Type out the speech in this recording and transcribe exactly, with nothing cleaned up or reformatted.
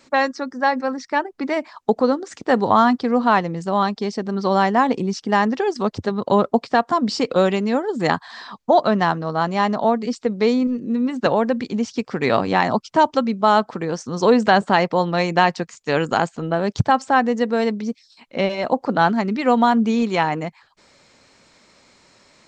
Evet, çok güzel bir alışkanlık. Bir de okuduğumuz kitabı o anki ruh hâlimizle, o anki yaşadığımız olaylarla ilişkilendiriyoruz ve o kitabı o o kitaptan bir şey öğreniyoruz ya, o önemli olan. Yani orada, işte, beynimiz de orada bir ilişki kuruyor. Yani o kitapla bir bağ kuruyorsunuz. O yüzden sahip olmayı daha çok istiyoruz aslında ve kitap sadece böyle bir, eee, okunan, hani, bir roman değil yani.